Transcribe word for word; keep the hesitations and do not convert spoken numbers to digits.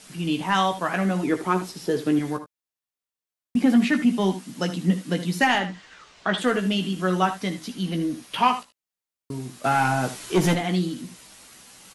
if you need help, or I don't know what your process is when you're working. Because I'm sure people, like you, like you said, are sort of maybe reluctant to even talk to, uh, is it any